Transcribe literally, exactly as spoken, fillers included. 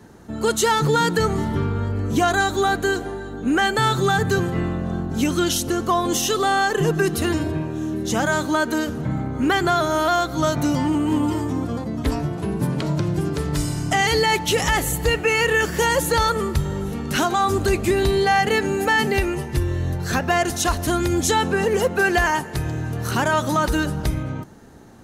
Qucaqladım, yar ağladı, mən ağladım. Yığışdı qonşular bütün, car ağladı, mən ağladım. Elə ki əsti bir xəzan, talandı günlərim mənim. Xəbər çatınca bülbülə xaraqladı